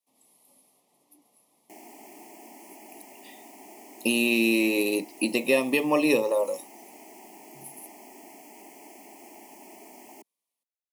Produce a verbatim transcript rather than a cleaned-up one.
Y, y te quedan bien molidos, la verdad.